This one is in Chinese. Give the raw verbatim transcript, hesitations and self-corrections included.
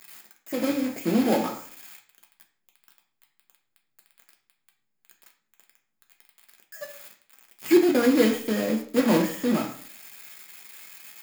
这东西是苹果嘛？这个东西是西红柿嘛？